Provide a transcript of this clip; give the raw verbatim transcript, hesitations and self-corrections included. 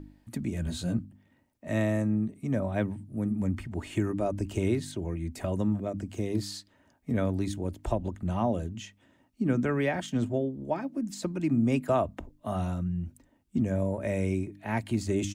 to be innocent. And, you know, I when when people hear about the case or you tell them about the case, you know, at least what's public knowledge, you know, their reaction is, well, why would somebody make up, um, you know, a accusation